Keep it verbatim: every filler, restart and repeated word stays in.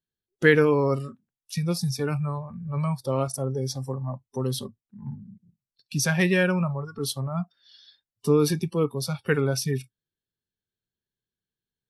Pero siendo sinceros, no, no me gustaba estar de esa forma. Por eso, mm, quizás ella era un amor de persona, todo ese tipo de cosas, pero la, cir-